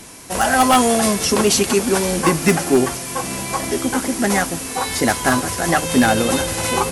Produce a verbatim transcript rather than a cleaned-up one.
Para namang sumisikip yung dibdib ko. Sabi ko, bakit ba niya ako sinaktan? Bakit ba niya ako pinalo na?